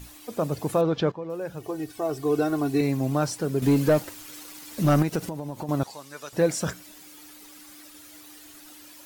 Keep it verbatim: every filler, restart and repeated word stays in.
עוד פעם, בתקופה הזאת שהכל הולך, הכל נתפס, גורדנה מדהים, הוא מאסטר בבילדאפ, מעמיד עצמו במקום הנכון, מבטל שחק...